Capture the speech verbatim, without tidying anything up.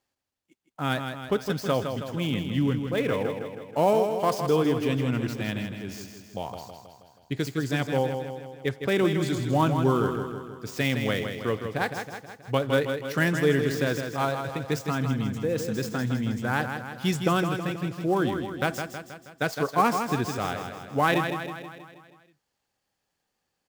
uh, puts himself between you and Plato, all possibility of genuine understanding is lost. Because, for example, if Plato uses one word the same way throughout the text, but the translator just says, uh, I think this time he means this, and this time he means that, he's done the thinking for you. That's, that's for us to decide. Why did...